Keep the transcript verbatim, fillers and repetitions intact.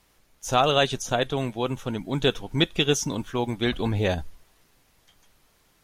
Zahlreiche Zeitungen wurden von dem Unterdruck mitgerissen und flogen wild umher.